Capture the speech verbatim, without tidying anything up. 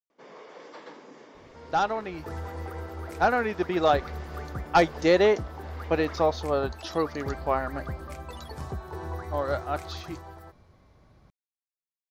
not only, not only to be like, I did it, but it's also a trophy requirement or a, a